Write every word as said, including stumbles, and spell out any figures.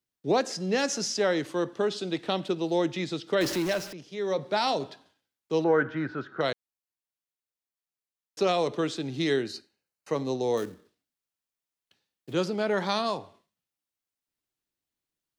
What's necessary for a person to come to the Lord Jesus Christ? He has to hear about the Lord Jesus Christ. That's how a person hears from the Lord. It doesn't matter how.